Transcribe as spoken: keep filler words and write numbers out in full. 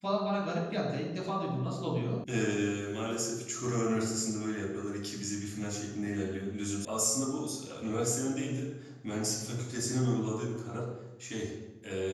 falan bana garip geldi. İlk defa duydum. Nasıl oluyor? Ee, maalesef Çukurova Üniversitesi'nde böyle yapıyorlar. İki vize bir final şeklinde ilerliyor. Düzüm. Aslında bu üniversitenin değil de mühendislik fakültesinin uyguladığı bir karar. Şey, e,